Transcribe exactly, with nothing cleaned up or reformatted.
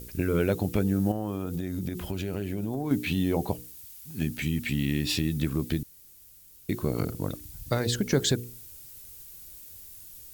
le, l'accompagnement des, des projets régionaux et puis encore et puis, et puis essayer de développer et quoi, voilà. Ah, est-ce que tu acceptes